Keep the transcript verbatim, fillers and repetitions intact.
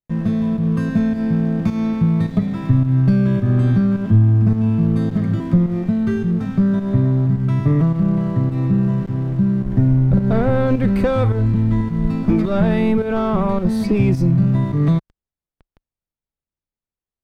Undercover and blame it on the season.